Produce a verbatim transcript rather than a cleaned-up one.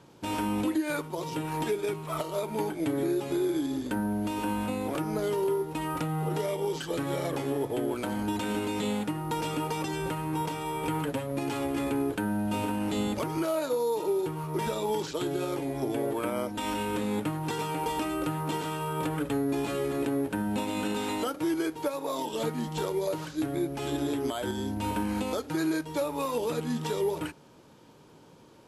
Mouye parce que les parents mouye. On a eu soñar una. On a eu soñar una. La télé tava radicawa si metili mai. La télé tava radicawa.